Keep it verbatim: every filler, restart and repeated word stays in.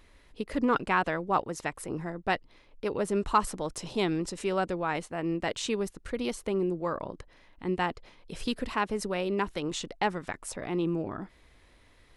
He could not gather what was vexing her, but it was impossible to him to feel otherwise than that she was the prettiest thing in the world, and that, if he could have his way, nothing should ever vex her any more.